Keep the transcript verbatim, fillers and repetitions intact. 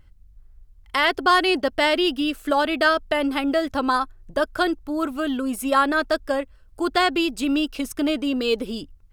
ऐतबारें दपैह्‌री गी फ्लोरिडा पैनहैंडल थमां दक्खन पूर्व लुइसियाना तक्कर कुतै बी जिमीं खिसकने दी मेद ही।